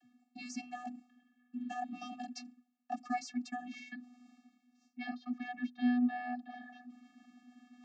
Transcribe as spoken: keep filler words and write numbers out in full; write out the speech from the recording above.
using that, that moment of Christ's return. Yeah, so if we understand that